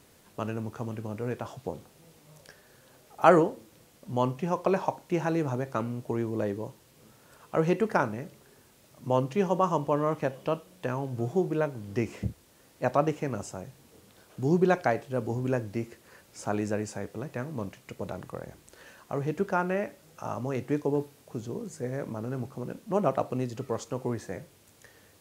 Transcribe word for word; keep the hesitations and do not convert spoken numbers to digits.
মাননীয় মুখ্যমন্ত্ৰী মহোদয়ৰ এটা সপোন আৰু মন্ত্ৰীসকলে শক্তিশালীভাৱে কাম কৰিব লাগিব আৰু হেতু কাৰণে মন্ত্ৰীসভা সম্পন্নৰ ক্ষেত্ৰত তেওঁ বহুবিলাক দিশ এটা দিশে নাচায় বহুবিলাক ক্ৰাইটেৰিয়া বহুবিলাক দিশ চালি জাৰি চাই পেলাই তেওঁ মন্ত্ৰীত্ব প্ৰদান কৰে আৰু হেতু কাৰণে মই এটোৱে ক'ব খুজো যে মাননীয় মুখ্যমন্ত্ৰী নো ডাউট আপুনি যেটো প্ৰশ্ন কৰিছে